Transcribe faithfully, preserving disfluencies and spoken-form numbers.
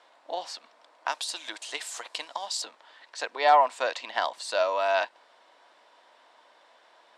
Awesome. Absolutely freaking awesome. Except we are on thirteen health, so, uh...